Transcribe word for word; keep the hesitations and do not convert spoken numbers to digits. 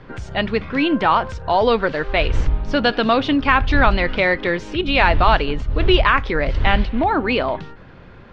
and with green dots all over their face, so that the motion capture on their characters' C G I bodies would be accurate and more real.